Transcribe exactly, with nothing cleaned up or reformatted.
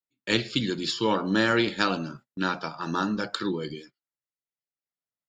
È il figlio di Suor Mary Helena, nata Amanda Krueger.